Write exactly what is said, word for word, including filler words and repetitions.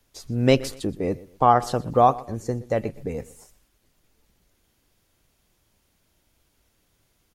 It's mixed with parts of rock and synthetic bass.